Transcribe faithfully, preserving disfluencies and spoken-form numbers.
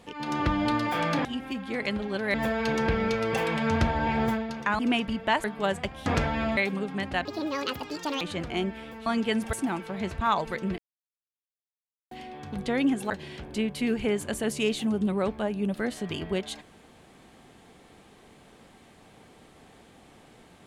key figure in the literary. He may be best was a key literary movement that became known as the Beat Generation, and Allen Ginsberg is known for his poem written during his life due to his association with Naropa University, which